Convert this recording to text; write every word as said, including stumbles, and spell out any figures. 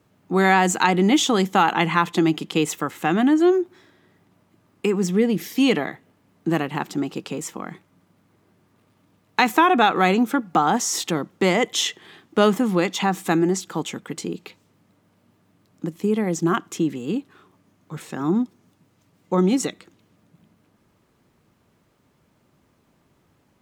Whereas I'd initially thought I'd have to make a case for feminism, it was really theater that I'd have to make a case for. I thought about writing for Bust or Bitch, both of which have feminist culture critique. But theater is not T V or film or music.